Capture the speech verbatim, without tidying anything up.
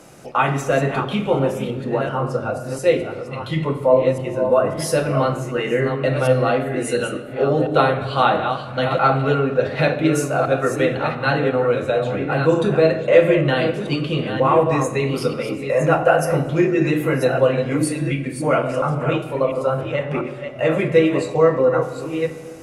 I decided to keep on listening to what Hamza has to say and keep on following his advice. Seven months later, and my life is at an all-time high. Like, I'm literally the happiest I've ever been. I'm not even over exaggerating. I go to bed every night thinking, wow, this day was amazing. And that, that's completely different than what it used to be before. I was ungrateful, I was unhappy. Every day was horrible and I was